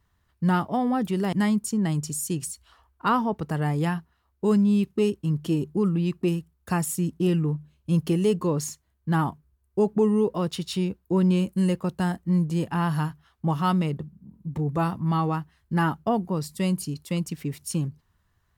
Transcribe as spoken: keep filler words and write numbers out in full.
N'ọnwa Julaị nineteen ninety-six, a họpụtara ya onye ikpe nke Ụlọikpe Kasị Elu nke Lagos n'okpuru ọchịchị onye nlekọta ndị agha Mohammed Buba Marwa na Ọgọst twenty, twenty fifteen.